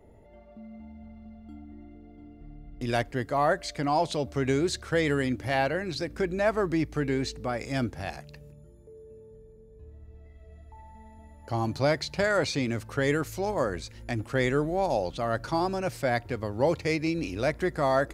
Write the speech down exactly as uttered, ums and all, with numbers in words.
Electric arcs can also produce cratering patterns that could never be produced by impact. Complex terracing of crater floors and crater walls are a common effect of a rotating electric arc